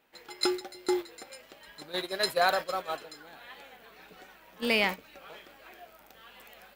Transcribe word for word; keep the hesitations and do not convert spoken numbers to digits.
வேடிக்கைனா சேர பூரா மாத்தணுமே இல்லையா?